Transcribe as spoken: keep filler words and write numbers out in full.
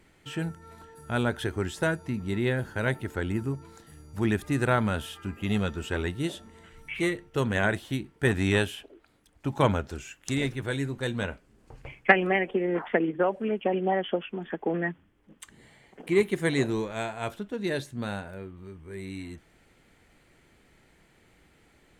αλλά ξεχωριστά την κυρία Χαρά Κεφαλίδου, βουλευτή δράμας του Κινήματος Αλλαγής και τομεάρχη παιδείας του κόμματος. Κυρία Κεφαλίδου, καλημέρα. Καλημέρα κύριε Ψαλιδόπουλε, καλημέρα σε όσους μας ακούνε. Κυρία Κεφαλίδου, α, αυτό το διάστημα η